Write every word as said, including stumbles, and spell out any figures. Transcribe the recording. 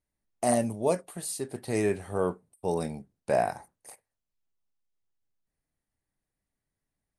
And what precipitated her pulling back?